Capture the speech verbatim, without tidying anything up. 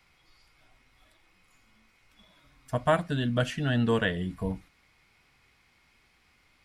Fa parte del bacino endoreico.